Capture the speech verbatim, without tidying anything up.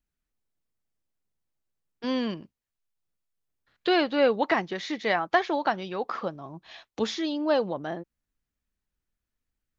嗯。对对，我感觉是这样，但是我感觉有可能不是因为我们